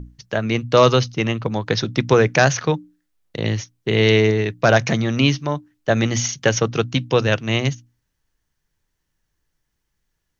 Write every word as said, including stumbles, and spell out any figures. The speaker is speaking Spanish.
También todos tienen como que su tipo de casco. Este, para cañonismo también necesitas otro tipo de arnés.